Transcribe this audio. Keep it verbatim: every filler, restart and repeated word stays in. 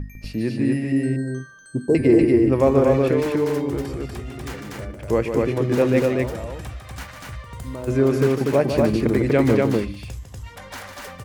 Chile. E peguei. peguei. No Valorant eu, eu, eu, eu acho que eu acho uma mira legal, legal. Mas eu sou platina, eu peguei diamante. diamante.